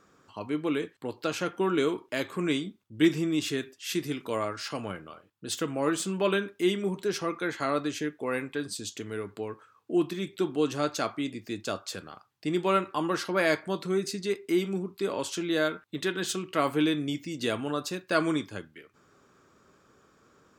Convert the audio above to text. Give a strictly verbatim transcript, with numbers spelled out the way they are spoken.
হবে বলে প্রত্যাশা করলেও এখনই বিধিনিষেধ শিথিল করার সময় নয়। মিস্টার মরিসন বলেন, এই মুহূর্তে সরকার সারা দেশের কোয়ারেন্টাইন সিস্টেমের ওপর অতিরিক্ত বোঝা চাপিয়ে দিতে চাচ্ছে না। তিনি বলেন, আমরা সবাই একমত হয়েছি যে এই মুহূর্তে অস্ট্রেলিয়ার ইন্টারন্যাশনাল ট্রাভেলের নীতি যেমন আছে তেমনই থাকবে।